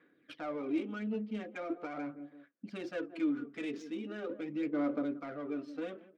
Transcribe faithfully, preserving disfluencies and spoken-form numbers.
estava ali, mas ainda tinha aquela tara. Não sei se é porque eu cresci, né? Eu perdi aquela tara de estar jogando sempre.